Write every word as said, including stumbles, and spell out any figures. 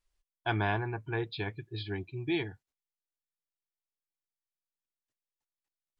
A man in a plaid jacket is drinking beer.